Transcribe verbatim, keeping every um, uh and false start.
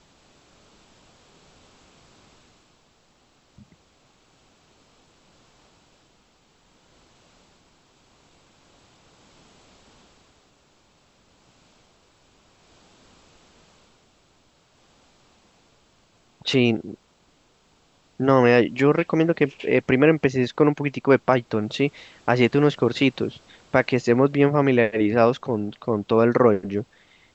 Sí, no, mira, yo recomiendo que eh, primero empecés con un poquitico de Python, ¿sí? Hacete unos cursitos para que estemos bien familiarizados con, con todo el rollo.